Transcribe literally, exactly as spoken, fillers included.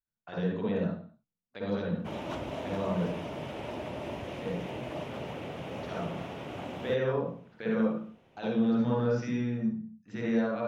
Ayer comí nada. Tengo sueño. Tengo hambre. Eh, chao. Pero, pero, algunos monos sí sería